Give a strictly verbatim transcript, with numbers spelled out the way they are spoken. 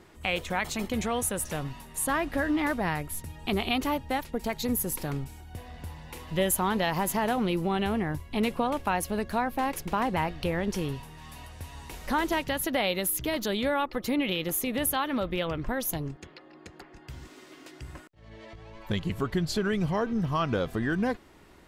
a traction control system, side curtain airbags, and an anti-theft protection system. This Honda has had only one owner, and it qualifies for the Carfax buyback guarantee. Contact us today to schedule your opportunity to see this automobile in person. Thank you for considering Hardin Honda for your next